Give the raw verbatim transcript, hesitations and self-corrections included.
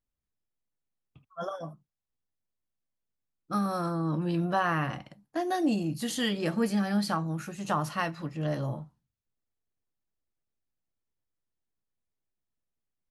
嗯，明白。但那你就是也会经常用小红书去找菜谱之类喽？